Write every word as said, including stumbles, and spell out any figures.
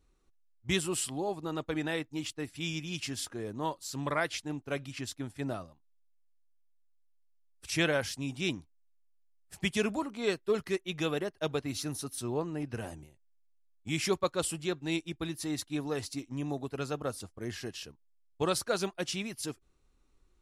безусловно, напоминает нечто феерическое, но с мрачным трагическим финалом. Вчерашний день. В Петербурге только и говорят об этой сенсационной драме. Еще пока судебные и полицейские власти не могут разобраться в происшедшем, по рассказам очевидцев